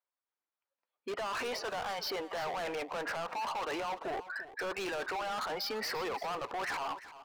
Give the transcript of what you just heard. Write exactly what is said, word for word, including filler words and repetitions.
一道黑色的暗线在外面贯穿丰厚的腰部，遮蔽了中央恒星所有光的波长。